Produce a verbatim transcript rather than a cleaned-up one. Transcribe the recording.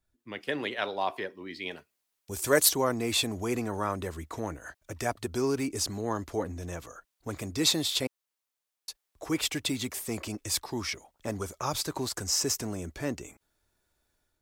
McKinley out of Lafayette, Louisiana. With threats to our nation waiting around every corner, adaptability is more important than ever. When conditions change, quick strategic thinking is crucial. And with obstacles consistently impending,